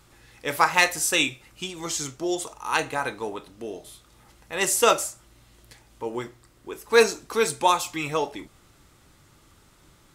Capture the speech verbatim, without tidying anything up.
If I had to say Heat versus Bulls, I gotta go with the Bulls. And it sucks. But with, with Chris, Chris Bosh being healthy,